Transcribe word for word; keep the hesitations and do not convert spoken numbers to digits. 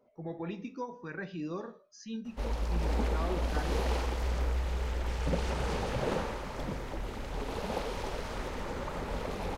Como político fue regidor, síndico y diputado local.